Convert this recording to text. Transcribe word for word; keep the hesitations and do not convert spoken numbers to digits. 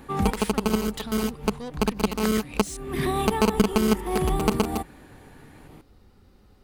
For a long time, Quilp could get no trace.